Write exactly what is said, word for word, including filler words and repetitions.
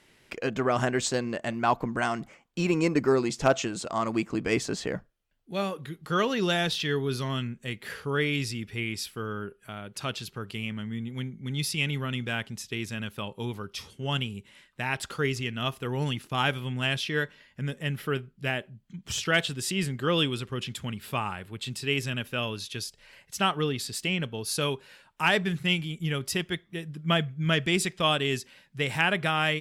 Darrell Henderson and Malcolm Brown eating into Gurley's touches on a weekly basis here. Well, G- Gurley last year was on a crazy pace for uh, touches per game. I mean, when when you see any running back in today's N F L over twenty, that's crazy enough. There were only five of them last year, and the, and for that stretch of the season, Gurley was approaching twenty-five, which in today's N F L is just, it's not really sustainable. So I've been thinking, you know, typical. My my basic thought is they had a guy